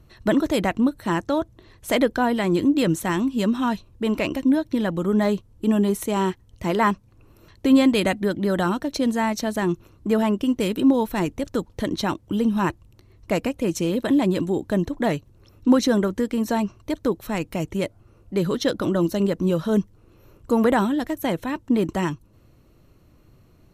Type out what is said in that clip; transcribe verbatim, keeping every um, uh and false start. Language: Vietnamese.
vẫn có thể đạt mức khá tốt, sẽ được coi là những điểm sáng hiếm hoi bên cạnh các nước như là Brunei, Indonesia, Thái Lan. Tuy nhiên, để đạt được điều đó, các chuyên gia cho rằng điều hành kinh tế vĩ mô phải tiếp tục thận trọng, linh hoạt. Cải cách thể chế vẫn là nhiệm vụ cần thúc đẩy. Môi trường đầu tư kinh doanh tiếp tục phải cải thiện để hỗ trợ cộng đồng doanh nghiệp nhiều hơn. Cùng với đó là các giải pháp nền tảng